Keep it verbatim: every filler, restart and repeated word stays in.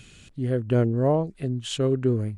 you have done wrong in so doing.